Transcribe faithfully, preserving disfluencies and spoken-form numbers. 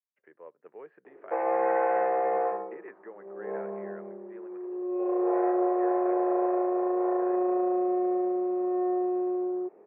People up at the Voice of DeFi. It is going great out here. I'm dealing with a little fall.